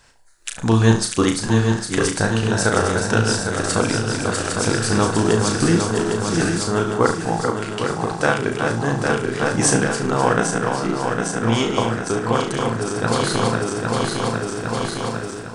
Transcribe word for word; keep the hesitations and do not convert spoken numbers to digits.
Boolean split y están en las herramientas de sólidos. Las seleccionó Boolean split, seleccionó el cuerpo, cortarle, y seleccionó ahora mi objeto de corte.